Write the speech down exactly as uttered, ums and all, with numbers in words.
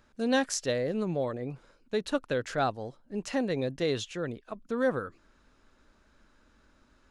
The next day, in the morning, they took their travel, intending a day's journey up the river.